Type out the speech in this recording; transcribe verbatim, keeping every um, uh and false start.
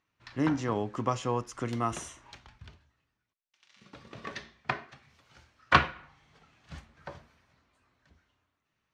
レンジを置く場所を作ります。